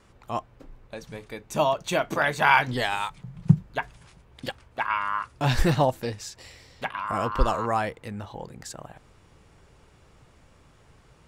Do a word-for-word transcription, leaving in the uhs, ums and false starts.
Oh. Let's make a torture prison. Yeah. Yeah. Yeah. Yeah. Office. Yeah. Right, I'll put that right in the holding cell area.